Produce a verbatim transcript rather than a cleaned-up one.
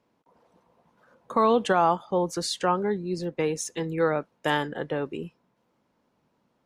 CorelDRAW holds a stronger user base in Europe than Adobe.